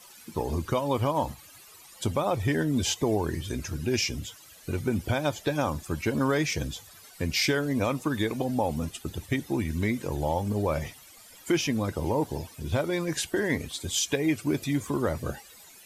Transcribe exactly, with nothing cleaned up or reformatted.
people who call it home. It's about hearing the stories and traditions that have been passed down for generations and sharing unforgettable moments with the people you meet along the way. Fishing like a local is having an experience that stays with you forever.